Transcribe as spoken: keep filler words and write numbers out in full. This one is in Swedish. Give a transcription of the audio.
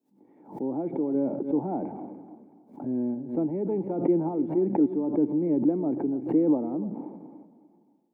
Och här står det så här. Eh, Sanhedrin satt i en halvcirkel så att dess medlemmar kunde se varann.